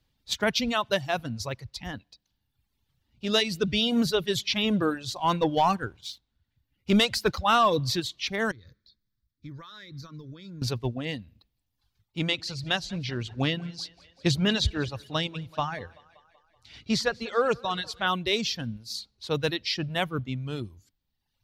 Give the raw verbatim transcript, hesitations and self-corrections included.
stretching out the heavens like a tent. He lays the beams of his chambers on the waters. He makes the clouds his chariot. He rides on the wings of the wind. He makes his messengers winds, his ministers a flaming fire. He set the earth on its foundations so that it should never be moved.